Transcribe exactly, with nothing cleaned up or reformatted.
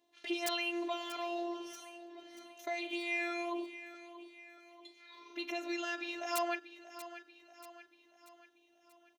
peeling bottles for you because we love you.